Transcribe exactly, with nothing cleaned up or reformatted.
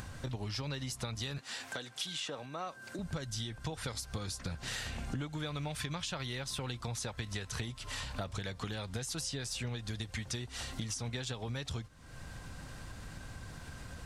journaliste indienne Palki Sharma Upadhyay pour First Post. Le gouvernement fait marche arrière sur les cancers pédiatriques. Après la colère d'associations et de députés, il s'engage à remettre